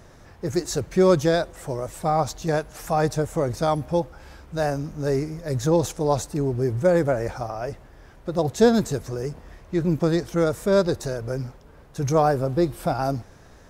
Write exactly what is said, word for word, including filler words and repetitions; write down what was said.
If it's a pure jet for a fast jet fighter, for example, then the exhaust velocity will be very, very high. But alternatively, you can put it through a further turbine to drive a big fan